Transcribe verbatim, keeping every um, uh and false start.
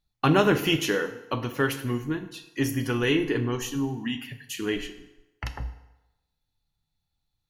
Another feature of the first movement is the delayed emotional recapitulation.